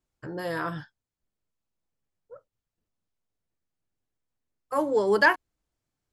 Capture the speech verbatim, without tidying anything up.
难的呀。哦，我我当时